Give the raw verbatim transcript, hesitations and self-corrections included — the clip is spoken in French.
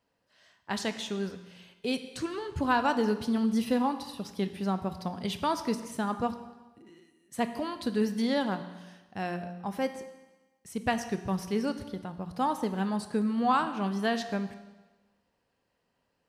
à chaque chose. Et tout le monde pourra avoir des opinions différentes sur ce qui est le plus important. Et je pense que c'est important, ça compte de se dire, euh, en fait, c'est pas ce que pensent les autres qui est important, c'est vraiment ce que moi, j'envisage comme